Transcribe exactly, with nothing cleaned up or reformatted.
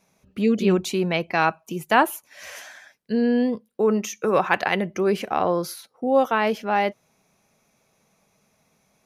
Beauty, Beauty Make-up, dies, das. Und äh, hat eine durchaus hohe Reichweite.